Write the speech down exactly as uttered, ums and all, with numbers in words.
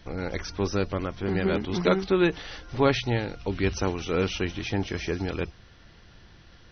expose pana premiera mm-hmm, Tuska, mm-hmm. który właśnie obiecał, że sześćdziesięciosiedmioletni